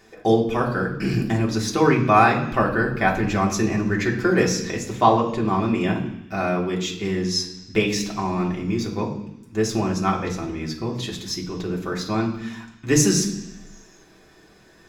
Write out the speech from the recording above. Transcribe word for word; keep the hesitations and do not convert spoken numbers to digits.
Old Parker, and it was a story by Parker, Katherine Johnson, and Richard Curtis. It's the follow-up to Mamma Mia, uh, which is based on a musical. This one is not based on a musical, it's just a sequel to the first one. This is